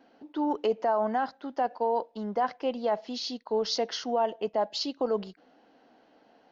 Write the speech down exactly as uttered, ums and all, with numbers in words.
Ezagutu eta onartutako indarkeria fisiko, sexual eta psikologikoa.